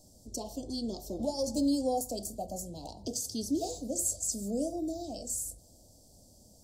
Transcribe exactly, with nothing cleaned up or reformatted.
Definitely not for a Well, the new law states that that doesn't matter. Excuse me? Yeah, this is real nice.